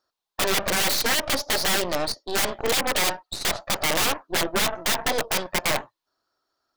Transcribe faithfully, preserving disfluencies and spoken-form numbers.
En la creació d'aquestes eines hi han col·laborat Softcatalà i el Blog Battle en català.